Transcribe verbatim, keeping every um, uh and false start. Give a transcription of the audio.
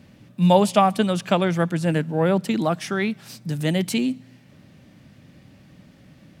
Most often, those colors represented royalty, luxury, divinity.